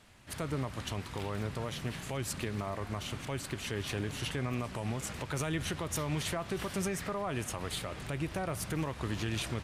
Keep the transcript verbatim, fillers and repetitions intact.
Wtedy na początku wojny to właśnie polski naród, nasze polskie przyjaciele przyszli nam na pomoc, pokazali przykład całemu światu i potem zainspirowali cały świat. Tak i teraz, w tym roku widzieliśmy